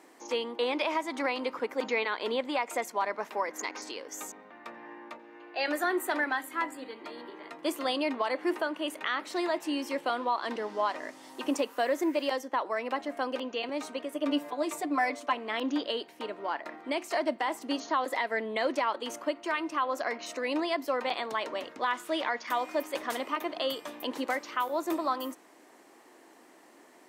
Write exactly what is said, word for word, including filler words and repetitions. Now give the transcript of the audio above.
and it has a drain to quickly drain out any of the excess water before its next use. Amazon summer must-haves you didn't know you needed. This lanyard waterproof phone case actually lets you use your phone while underwater. You can take photos and videos without worrying about your phone getting damaged because it can be fully submerged by ninety-eight feet of water. Next are the best beach towels ever, no doubt. These quick drying towels are extremely absorbent and lightweight. Lastly, our towel clips that come in a pack of eight and keep our towels and belongings